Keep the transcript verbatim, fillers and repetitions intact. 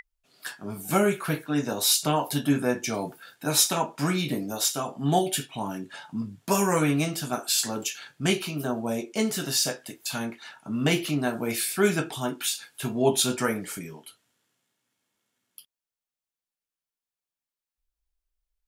And very quickly they'll start to do their job. They'll start breeding, they'll start multiplying and burrowing into that sludge, making their way into the septic tank and making their way through the pipes towards the drain field.